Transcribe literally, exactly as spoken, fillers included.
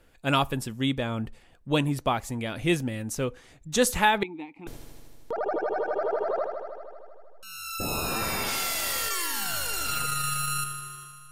an offensive rebound when he's boxing out his man. So just having that kind of...